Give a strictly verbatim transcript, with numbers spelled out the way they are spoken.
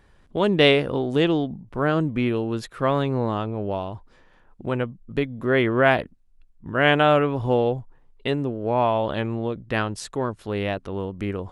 One day, a little brown beetle was crawling along a wall when a big gray rat ran out of a hole in the wall and looked down scornfully at the little beetle.